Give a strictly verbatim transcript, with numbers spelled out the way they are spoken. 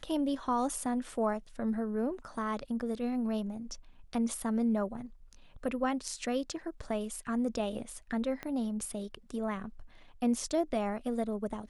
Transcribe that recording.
came the hall sun forth from her room clad in glittering raiment, and summoned no one, but went straight to her place on the dais under her namesake the lamp, and stood there a little without